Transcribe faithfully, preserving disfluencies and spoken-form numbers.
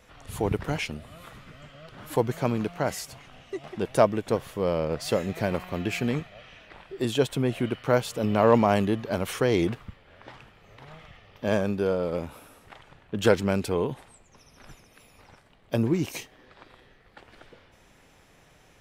For depression, for becoming depressed. The tablet of uh, certain kind of conditioning is just to make you depressed and narrow-minded and afraid and uh, judgmental and weak.